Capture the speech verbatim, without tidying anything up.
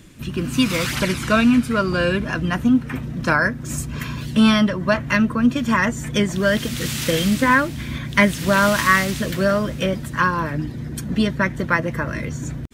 if you can see this, but it's going into a load of Nothing Darks. And what I'm going to test is, will it get the stains out, as well as will it um, be affected by the colors.